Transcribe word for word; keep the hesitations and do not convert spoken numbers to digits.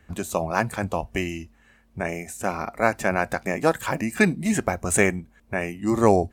หนึ่งจุดสอง ล้านคันต่อปีในสหราชอาณาจักรเนี่ยยอดขายดีขึ้น ยี่สิบแปดเปอร์เซ็นต์ ในยุโรป